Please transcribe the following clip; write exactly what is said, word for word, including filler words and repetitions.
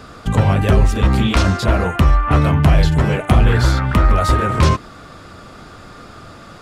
Con hallaos del Kilimanjaro, acampáis Uber Ales, glaceres